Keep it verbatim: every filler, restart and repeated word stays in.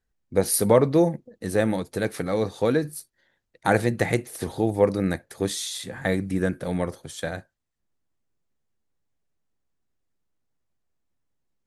بس برضو زي ما قلت لك في الاول خالص، عارف انت حتة الخوف برضو انك تخش حاجة جديدة انت اول مرة تخشها.